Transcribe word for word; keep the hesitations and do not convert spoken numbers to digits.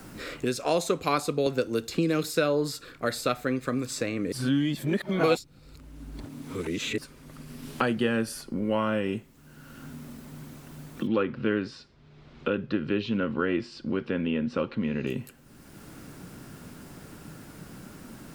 It is also possible that Latino cells are suffering from the same issue. Holy shit. I guess why, like, there's a division of race within the incel community.